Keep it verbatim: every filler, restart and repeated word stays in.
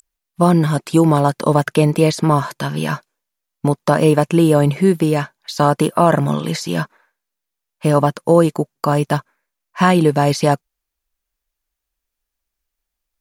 Vanhat jumalat ovat kenties mahtavia, mutta eivät liioin hyviä, saati armollisia. He ovat oikukkaita, häilyväisiä